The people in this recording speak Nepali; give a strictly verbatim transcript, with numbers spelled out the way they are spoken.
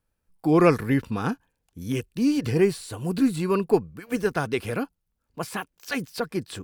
कोरल रिफमा यति धेरै समुद्री जीवनको विविधता देखेर म साँच्चै चकित छु।